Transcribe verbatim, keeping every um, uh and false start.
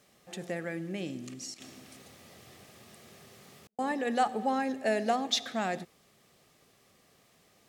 of their own means. While a, while a large crowd